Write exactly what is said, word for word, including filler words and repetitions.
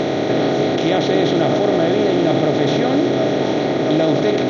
que hace eso una forma de vida y una profesión, la UTEC